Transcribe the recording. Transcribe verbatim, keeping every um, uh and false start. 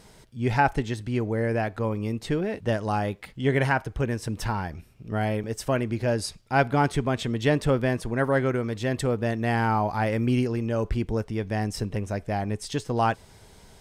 You have to just be aware of that going into it, that like you're going to have to put in some time, right? It's funny because I've gone to a bunch of Magento events. Whenever I go to a Magento event now, I immediately know people at the events and things like that. And it's just a lot.